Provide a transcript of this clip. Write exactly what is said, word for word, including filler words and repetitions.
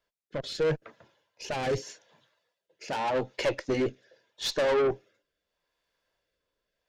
Prosser, llaeth, llaw, cegddu, stow.